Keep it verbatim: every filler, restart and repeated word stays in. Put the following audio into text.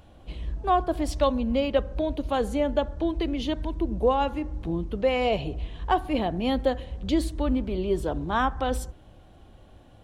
Nota Fiscal Mineira ponto fazenda ponto m g ponto gov ponto b r. A ferramenta disponibiliza mapas,